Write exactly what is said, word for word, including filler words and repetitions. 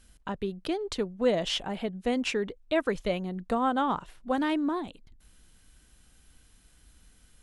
I begin to wish I had ventured everything and gone off when I might.